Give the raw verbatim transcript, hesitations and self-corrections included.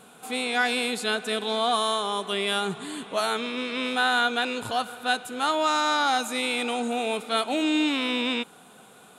في عيشة راضية وأما من خفت موازينه فأم